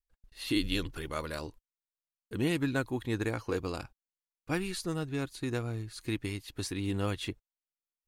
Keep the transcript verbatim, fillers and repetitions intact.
седин прибавлял. Мебель на кухне дряхлая была. Повисну на дверце и давай скрипеть посреди ночи.